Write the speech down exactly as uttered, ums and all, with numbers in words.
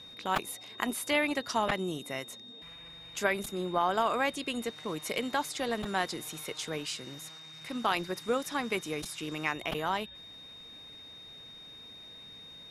lights and steering the car when needed. Drones, meanwhile, are already being deployed to industrial and emergency situations. Combined with real-time video streaming and A I,